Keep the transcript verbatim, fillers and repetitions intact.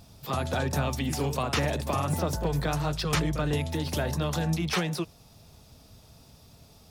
Fragt Alter, wieso war der Advanced aus Bunker? Hat schon überlegt, dich gleich noch in die Train zu